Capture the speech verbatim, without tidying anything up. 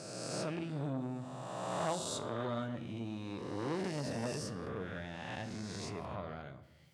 somebody who helps run a wilderness medicine program at the University of Colorado.